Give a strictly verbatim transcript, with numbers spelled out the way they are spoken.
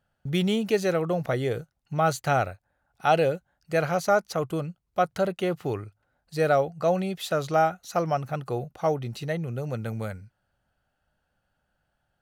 बिनि गेजेराव दंफायो मझधार आरो देरहासाद सावथुन पत्थर के फूल, जेराव गावनि फिसाज्ला सलमान खानखौ फाव दिन्थिनाय नुनो मोनदोंमोन।